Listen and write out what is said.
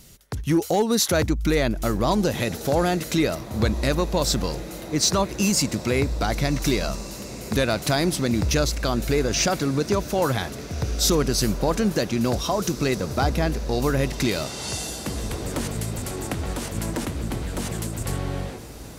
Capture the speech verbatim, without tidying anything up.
You always try to play an around-the-head forehand clear whenever possible. It's not easy to play backhand clear. There are times when you just can't play the shuttle with your forehand. So it is important that you know how to play the backhand overhead clear.